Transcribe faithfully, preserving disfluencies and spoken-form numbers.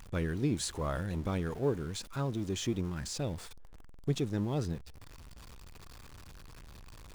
By your leave, squire, and by your orders, I'll do the shooting myself. Which of them wasn't it?"